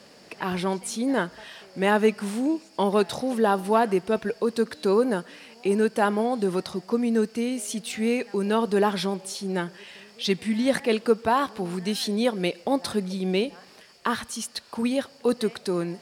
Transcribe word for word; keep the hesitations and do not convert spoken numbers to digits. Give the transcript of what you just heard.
argentine, mais avec vous, on retrouve la voix des peuples autochtones et notamment de votre communauté située au nord de l'Argentine. J'ai pu lire quelque part pour vous définir, mais entre guillemets, artiste queer autochtone.